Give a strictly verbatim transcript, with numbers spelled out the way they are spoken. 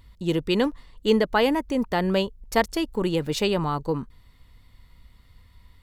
இருப்பினும், இந்த பயணத்தின் தன்மை சர்ச்சைக்குரிய விஷயமாகும்.